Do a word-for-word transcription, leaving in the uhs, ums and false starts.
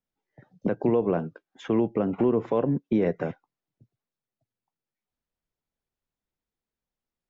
De color blanc, soluble en cloroform i èter.